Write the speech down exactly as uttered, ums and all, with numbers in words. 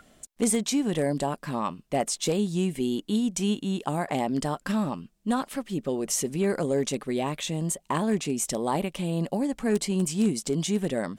Visit Juvederm dot com. That's J U V E D E R M dot com. Not for people with severe allergic reactions, allergies to lidocaine, or the proteins used in Juvederm.